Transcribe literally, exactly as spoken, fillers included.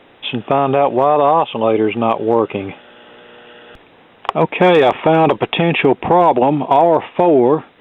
and find out why the oscillator is not working. Okay, I found a potential problem, R four.